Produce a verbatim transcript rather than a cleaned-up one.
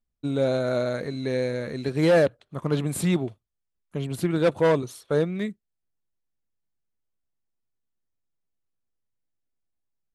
ال ال الغياب ما كناش بنسيبه، ما كناش بنسيب الغياب خالص، فاهمني؟